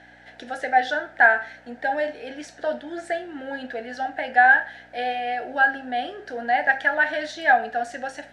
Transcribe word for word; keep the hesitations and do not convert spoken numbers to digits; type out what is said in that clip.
que você vai jantar. Então ele, eles produzem muito, eles vão pegar é, o alimento, né, daquela região. Então se você